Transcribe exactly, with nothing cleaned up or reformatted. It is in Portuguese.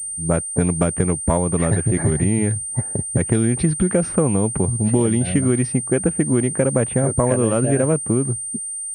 batendo, batendo palma do lado da figurinha. Aquilo não tinha explicação não, pô. Um bolinho de Não, figurinha, cinquenta figurinhas, o cara batia uma o palma do cara lado e já, virava tudo.